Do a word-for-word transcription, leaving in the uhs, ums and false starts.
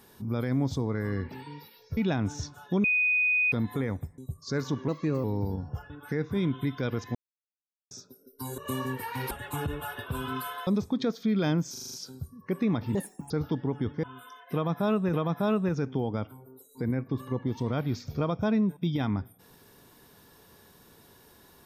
Hablaremos sobre freelance, un empleo. Ser su propio jefe implica responsabilidades. Cuando escuchas freelance, ¿qué te imaginas? Ser tu propio jefe. Trabajar, de, trabajar desde tu hogar. Tener tus propios horarios. Trabajar en pijama.